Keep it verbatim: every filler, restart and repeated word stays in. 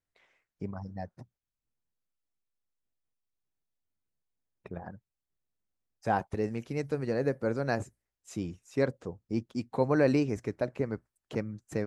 Imagínate, claro. O sea, tres mil quinientos millones de personas, sí, cierto. ¿Y, y cómo lo eliges? ¿Qué tal que, me, que m- se